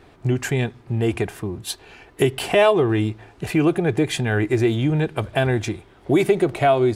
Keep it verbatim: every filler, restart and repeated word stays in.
nutrient-naked foods. A calorie, if you look in a dictionary, is a unit of energy. We think of calories